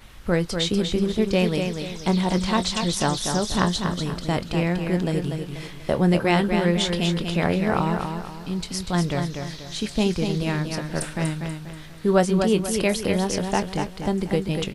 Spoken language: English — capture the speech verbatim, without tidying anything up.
For it she had been with her daily, and had attached herself so passionately to that dear, good lady, that when the Grand Barouche came to carry her off into splendor, she fainted in the arms of her friend, who was indeed scarcely less affected than the good-natured